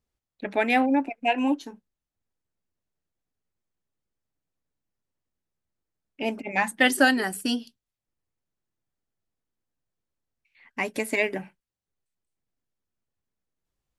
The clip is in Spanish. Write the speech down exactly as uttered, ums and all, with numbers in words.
Le pone a uno a pensar mucho. Entre más personas, sí, hay que hacerlo.